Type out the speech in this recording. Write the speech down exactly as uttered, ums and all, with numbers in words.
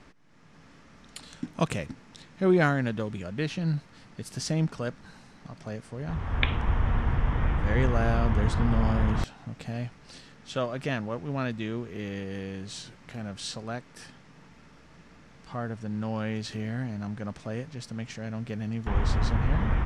Okay, here we are in Adobe Audition. It's the same clip. I'll play it for you. Very loud. There's the noise. Okay. So again, what we want to do is kind of select part of the noise here, and I'm going to play it just to make sure I don't get any voices in here.